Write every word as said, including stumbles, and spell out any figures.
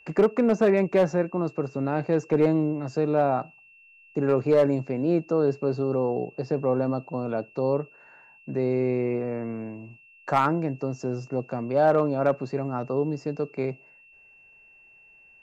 que creo que no sabían qué hacer con los personajes, querían hacer la trilogía del infinito, después hubo ese problema con el actor de um, Kang, entonces lo cambiaron y ahora pusieron a Doom y siento que